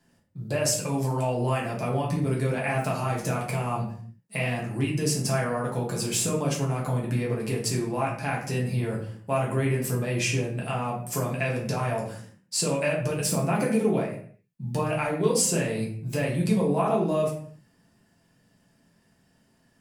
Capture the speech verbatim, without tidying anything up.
best overall lineup. I want people to go to at the hive dot com and read this entire article because there's so much we're not going to be able to get to. A lot packed in here, a lot of great information uh, from Evan Dial. So, but so I'm not going to give it away, but I will say that you give a lot of love